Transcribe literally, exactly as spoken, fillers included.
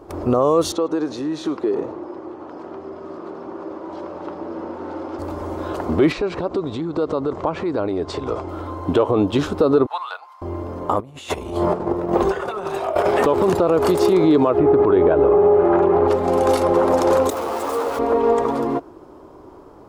নস্টদের যিশুকে। বিশ্বাসঘাতক জিহুদা তাদের পাশেই দাঁড়িয়েছিল যখন যিশু তাদের বললেন, আমি সেই। তখন তারা পিছিয়ে গিয়ে মাটিতে পড়ে গেল।